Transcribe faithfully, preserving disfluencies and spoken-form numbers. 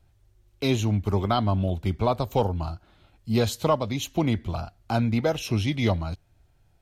És un programa multiplataforma i es troba disponible en diversos idiomes.